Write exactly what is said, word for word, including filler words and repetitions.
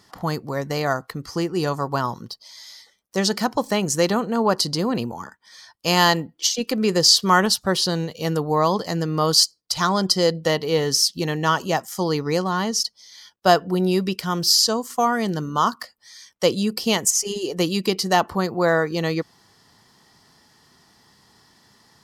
point where they are completely overwhelmed, there's a couple things. They don't know what to do anymore. And she can be the smartest person in the world and the most talented that is, you know, not yet fully realized. But when you become so far in the muck that you can't see, that you get to that point where, you know, you're